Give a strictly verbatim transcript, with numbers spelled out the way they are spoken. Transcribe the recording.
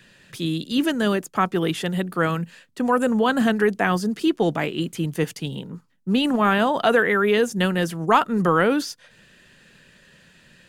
even though its population had grown to more than one hundred thousand people by eighteen fifteen. Meanwhile, other areas known as rotten boroughs